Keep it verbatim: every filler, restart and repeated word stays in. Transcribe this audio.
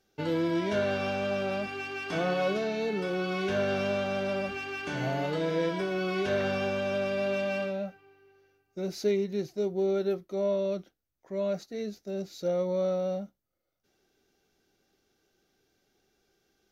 The seed is the word of God, Christ is the sower.